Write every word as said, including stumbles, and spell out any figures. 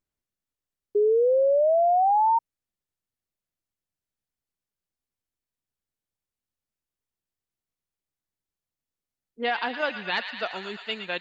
Yeah, I feel like that's the only thing that